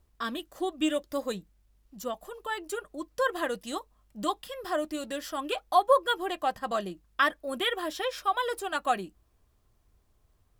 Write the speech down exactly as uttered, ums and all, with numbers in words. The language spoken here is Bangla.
আমি খুব বিরক্ত হই যখন কয়েকজন উত্তর ভারতীয় দক্ষিণ ভারতীয়দের সঙ্গে অবজ্ঞাভরে কথা বলে আর ওঁদের ভাষায় সমালোচনা করে।